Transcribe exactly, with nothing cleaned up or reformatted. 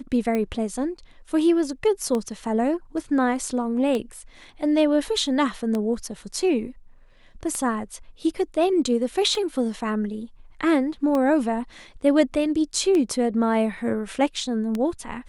would be very pleasant, for he was a good sort of fellow, with nice long legs, and there were fish enough in the water for two. Besides, he could then do the fishing for the family, and, moreover, there would then be two to admire her reflection in the water,